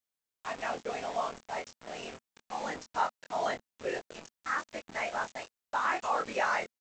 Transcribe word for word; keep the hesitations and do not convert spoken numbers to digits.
I'm now joined alongside Salim. Colin, uh, Colin, with a fantastic night last night. Five R B Is,